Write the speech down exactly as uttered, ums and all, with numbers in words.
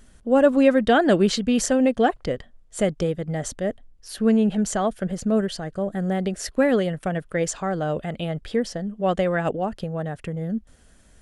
"What have we ever done that we should be so neglected?" said David Nesbitt, swinging himself from his motorcycle and landing squarely in front of Grace Harlow and Ann Pearson while they were out walking one afternoon.